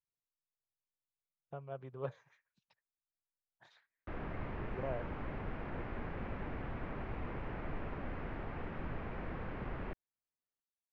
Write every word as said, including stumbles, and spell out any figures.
I'm happy the way. Yeah.